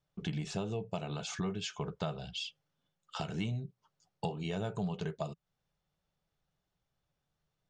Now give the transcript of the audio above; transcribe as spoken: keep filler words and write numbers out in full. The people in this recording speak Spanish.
utilizado para las flores cortadas, jardín o guiada como trepadora.